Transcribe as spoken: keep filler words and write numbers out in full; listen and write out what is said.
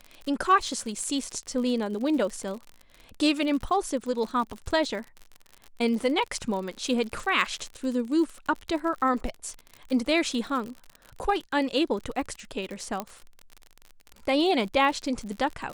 incautiously ceased to lean on the window-sill, gave an impulsive little hop of pleasure, and the next moment she had crashed through the roof up to her armpits, and there she hung, quite unable to extricate herself. Diana dashed into the duck house,